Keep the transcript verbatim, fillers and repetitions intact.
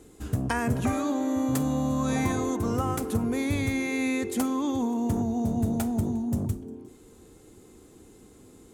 And you, you belong to me too.